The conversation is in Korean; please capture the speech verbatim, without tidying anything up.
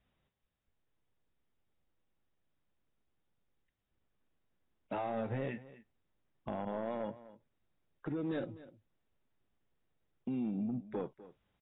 아, 회, 어, 그러면, 음, 문법.